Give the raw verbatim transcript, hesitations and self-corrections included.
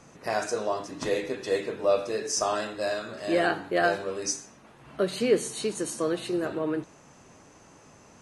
passed it along to Jacob. Jacob loved it, signed them, and yeah, yeah. then released. Oh, she is. She's astonishing, that woman.